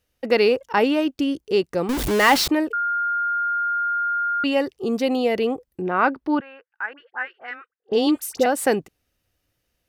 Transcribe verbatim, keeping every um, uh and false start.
नगरे ऐ ऐ टी एकं national industrial इंजिनियरिंग्, Nagpure I I am, AIIMS च सन्ति।